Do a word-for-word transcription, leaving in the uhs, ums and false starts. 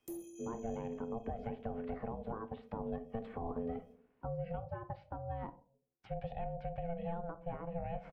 Marjolein van Oppen zegt over de grondwaterstanden het volgende. Onze grondwaterstanden twintig eenentwintig zijn heel nat jaar geweest.